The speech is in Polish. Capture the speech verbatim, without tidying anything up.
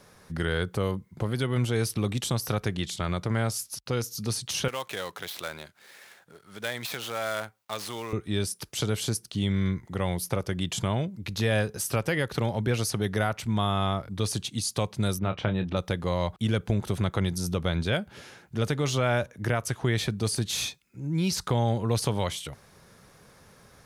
gry, to powiedziałbym, że jest logiczno-strategiczna, natomiast to jest dosyć szerokie określenie. Wydaje mi się, że Azul jest przede wszystkim grą strategiczną, gdzie strategia, którą obierze sobie gracz, ma dosyć istotne znaczenie dla tego, ile punktów na koniec zdobędzie, dlatego że gra cechuje się dosyć niską losowością.